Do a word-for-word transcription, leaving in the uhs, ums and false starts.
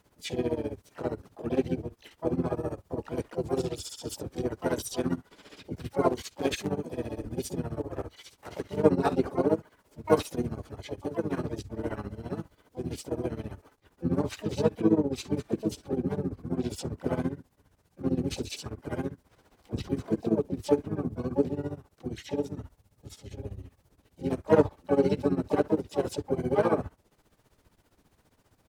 que collègues comme pour quelque chose se operação i trwał uspешно наистина много работа. А такива млади хора просто има в нашата няма да изборяваме, да не ставаме някакво. Но общо взето усмивката според мен може да съм крайен, но не мисля, че съм крайен. Усмивката от лицето на българина поизчезна, за съжаление. И ако той идва на театър, тя се появява.